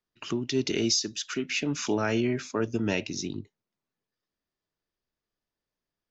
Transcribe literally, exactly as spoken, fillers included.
included a subscription flyer for the magazine.